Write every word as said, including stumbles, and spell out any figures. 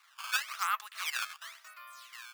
Complicated.